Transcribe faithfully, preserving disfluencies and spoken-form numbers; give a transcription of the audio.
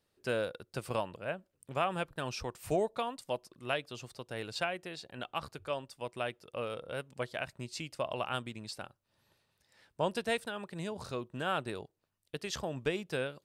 te, te veranderen. Hè? Waarom heb ik nou een soort voorkant, wat lijkt alsof dat de hele site is, en de achterkant, wat lijkt, uh, wat je eigenlijk niet ziet, waar alle aanbiedingen staan? Want dit heeft namelijk een heel groot nadeel. Het is gewoon beter